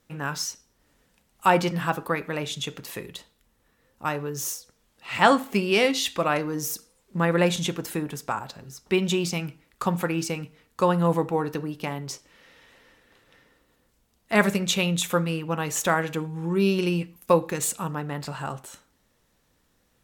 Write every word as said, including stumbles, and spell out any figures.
that, I didn't have a great relationship with food. I was healthy-ish, but I was, my relationship with food was bad. I was binge eating, comfort eating, going overboard at the weekend. Everything changed for me when I started to really focus on my mental health.